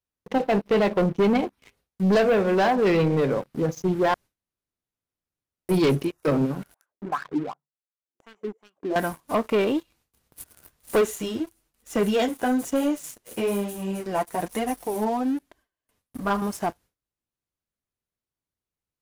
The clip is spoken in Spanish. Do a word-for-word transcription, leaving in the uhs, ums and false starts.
esta cartera contiene bla, bla, bla de dinero. Y así ya, billetito, ¿no? Vaya. Sí, sí, sí, claro. Ok. Pues sí, sería entonces eh, la cartera con, vamos a